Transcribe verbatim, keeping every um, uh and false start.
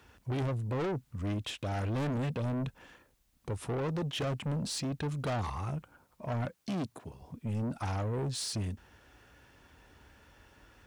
We have both reached our limit, and before the judgment seat of God are equal in our sin.